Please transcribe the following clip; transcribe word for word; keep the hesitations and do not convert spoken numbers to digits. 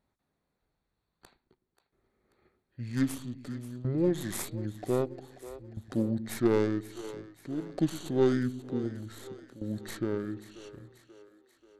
Если ты не можешь, никак не получается. Только с твоей помощью получается.